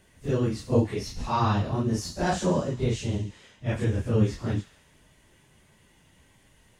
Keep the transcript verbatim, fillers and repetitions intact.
Phillies Focus Pod on this special edition after the Phillies clinched